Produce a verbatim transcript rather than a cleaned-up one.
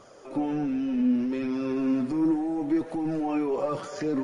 من ذنوبكم ويؤخركم